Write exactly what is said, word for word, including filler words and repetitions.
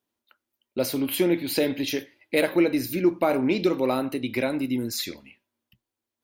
La soluzione più semplice era quella di sviluppare un idrovolante di grandi dimensioni.